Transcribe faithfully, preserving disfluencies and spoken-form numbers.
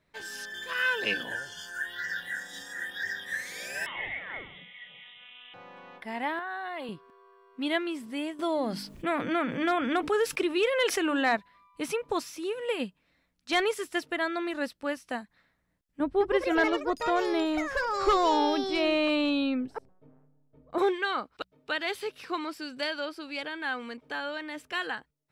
Escaleo. ¡Caray! ¡Mira mis dedos! No, no, no, no puedo escribir en el celular. ¡Es imposible! Janice está esperando mi respuesta. No puedo no presionar, presionar los botones. botones. ¡Oh, James! ¡Oh, no! P- parece que como sus dedos hubieran aumentado en escala.